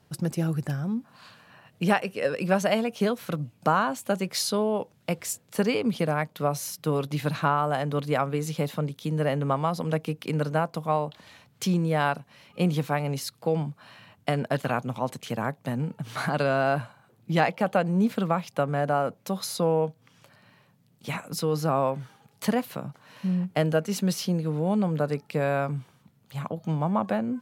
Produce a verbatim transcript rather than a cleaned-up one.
het met jou gedaan? Ja, ik, ik was eigenlijk heel verbaasd dat ik zo extreem geraakt was door die verhalen en door die aanwezigheid van die kinderen en de mama's, omdat ik inderdaad toch al tien jaar in de gevangenis kom en uiteraard nog altijd geraakt ben. Maar uh, ja, ik had dat niet verwacht, dat mij dat toch zo, ja, zo zou treffen. Hmm. En dat is misschien gewoon omdat ik uh, ja, ook mama ben.